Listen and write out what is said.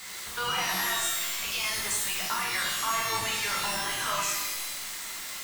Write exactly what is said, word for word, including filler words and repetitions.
Again, this week, I, I will be your only host.